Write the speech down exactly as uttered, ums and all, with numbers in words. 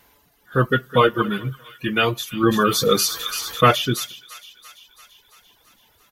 Herbert Biberman denounced rumors as "fascist".